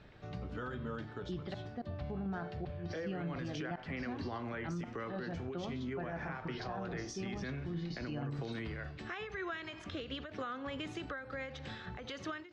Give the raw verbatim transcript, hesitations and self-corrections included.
A very Merry Christmas. Hey everyone, it's Jack Kanan with Long Legacy Brokerage, wishing you a happy holiday season and a wonderful new year. Hi everyone, it's Katie with Long Legacy Brokerage. I just wanted to